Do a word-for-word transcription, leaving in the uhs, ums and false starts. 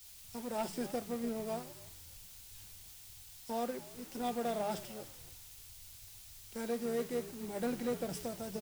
अब राष्ट्रीय स्तर पर भी होगा। और इतना बड़ा राष्ट्र पहले जो एक एक मेडल के लिए तरसता था,